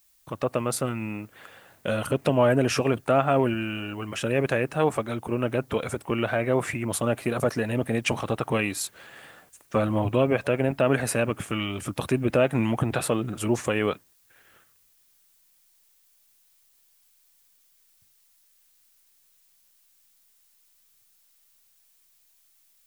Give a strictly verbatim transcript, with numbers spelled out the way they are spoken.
مخططة مثلا آه، خطة معينة للشغل بتاعها وال- والمشاريع بتاعتها، وفجأة الكورونا جت وقفت كل حاجة، وفي مصانع كتير قفلت لأن هي ما كانتش مخططة كويس. فالموضوع بيحتاج إن أنت عامل حسابك في ال- في التخطيط بتاعك إن ممكن تحصل ظروف في أي وقت.